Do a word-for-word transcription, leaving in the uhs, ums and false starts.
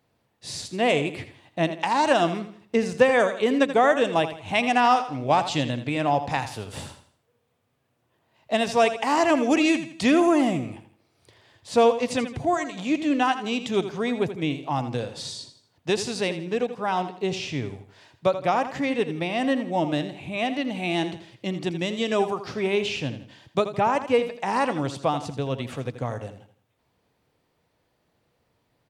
snake, and Adam is there in the garden, like hanging out and watching and being all passive. And it's like, Adam, what are you doing? So it's important, you do not need to agree with me on this. This is a middle ground issue. But God created man and woman hand in hand in dominion over creation. But God gave Adam responsibility for the garden.